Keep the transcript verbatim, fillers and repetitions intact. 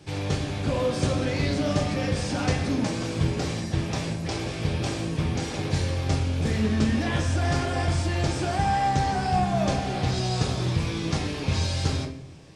Col sorriso che sai tu di essere